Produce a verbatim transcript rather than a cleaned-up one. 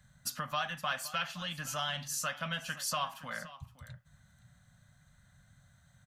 is provided by specially designed psychometric software.